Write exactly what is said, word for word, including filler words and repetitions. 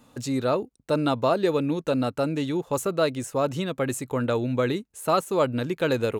ಬಾಜೀರಾವ್ ತನ್ನ ಬಾಲ್ಯವನ್ನು ತನ್ನ ತಂದೆಯು ಹೊಸದಾಗಿ ಸ್ವಾಧೀನಪಡಿಸಿಕೊಂಡ ಉಂಬಳಿ, ಸಾಸ್ವಾಡ್ನಲ್ಲಿ ಕಳೆದರು.